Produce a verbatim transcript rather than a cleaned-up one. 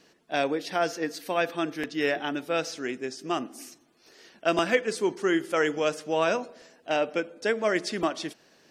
uh, which has its five hundred year anniversary this month. Um, I hope this will prove very worthwhile, uh, but don't worry too much if